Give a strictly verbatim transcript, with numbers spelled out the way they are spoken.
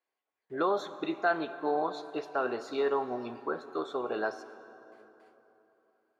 Los británicos establecieron un impuesto sobre las